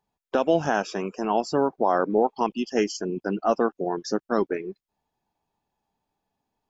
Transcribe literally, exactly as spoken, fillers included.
Double hashing can also require more computation than other forms of probing.